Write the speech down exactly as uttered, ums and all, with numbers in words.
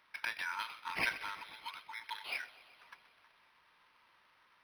égard un certain nombre de contentieux.